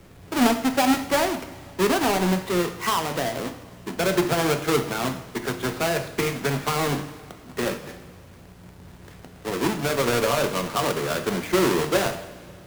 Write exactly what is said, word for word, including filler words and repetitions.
It must be some mistake. We don't know any Mister Halliday. You'd better be telling the truth now, because Josiah Speed's been found dead. Well, we've never laid eyes on Halliday, I can assure you of that.